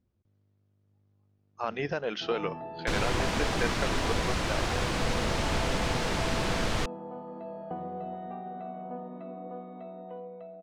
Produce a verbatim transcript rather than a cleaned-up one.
Anida en el suelo, generalmente cerca de cuerpos de agua.